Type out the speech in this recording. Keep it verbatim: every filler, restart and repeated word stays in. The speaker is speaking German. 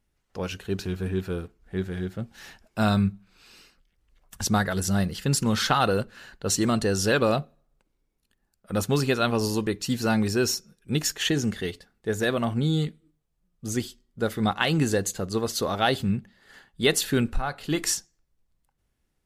Deutsche Krebshilfe, Hilfe, Hilfe, Hilfe. Ähm, es mag alles sein. Ich finde es nur schade, dass jemand, der selber, und das muss ich jetzt einfach so subjektiv sagen, wie es ist, nichts geschissen kriegt, der selber noch nie sich dafür mal eingesetzt hat, sowas zu erreichen, jetzt für ein paar Klicks